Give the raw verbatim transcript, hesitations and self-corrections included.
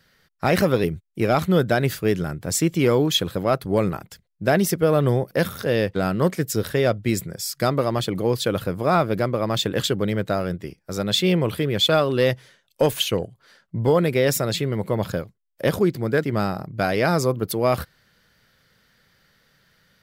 היי חברים, אירחנו את דני פרידלנד, ה-סי טי או של חברת וולנאט. דני סיפר לנו איך אה, לענות לצרכי הביזנס, גם ברמה של growth של החברה וגם ברמה של איך שבונים את ה-אר אנד די. אז אנשים הולכים ישר ל-offshore. בואו נגייס אנשים במקום אחר. איך הוא יתמודד עם הבעיה הזאת בצורה